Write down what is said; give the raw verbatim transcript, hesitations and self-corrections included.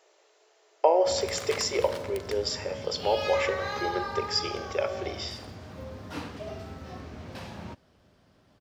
All six taxi operators have a small portion of premium taxi in their fleet.